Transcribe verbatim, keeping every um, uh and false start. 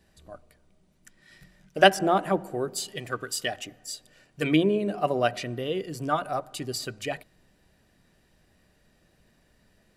Mark. But that's not how courts interpret statutes. The meaning of election day is not up to the subjective